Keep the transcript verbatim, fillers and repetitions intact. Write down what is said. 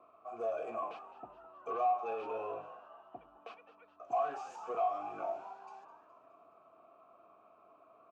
the, you know, the rock label, the artist is put on, you know,